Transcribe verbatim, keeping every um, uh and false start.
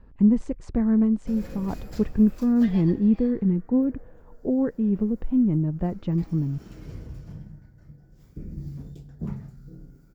and this experiment he thought would confirm him either in a good or evil opinion of that gentleman.